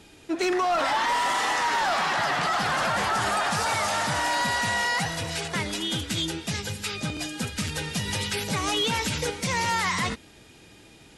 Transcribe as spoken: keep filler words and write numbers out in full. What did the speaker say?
Timur.